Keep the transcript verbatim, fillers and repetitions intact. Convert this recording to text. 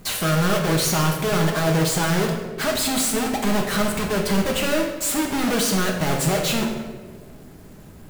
Firmer or softer on either side helps you sleep at a comfortable temperature. Sleep Number smart beds let you